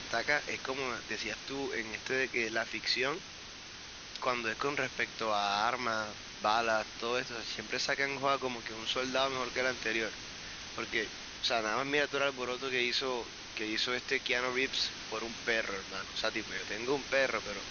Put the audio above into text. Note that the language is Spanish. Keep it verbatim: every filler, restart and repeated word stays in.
destaca es, como decías tú, en este de que la ficción, cuando es con respecto a armas, balas, todo esto, siempre sacan juega como que un soldado mejor que el anterior. Porque, o sea, nada más mira todo el alboroto que hizo que hizo este Keanu Reeves por un perro, hermano. O sea, tipo, yo tengo un perro, pero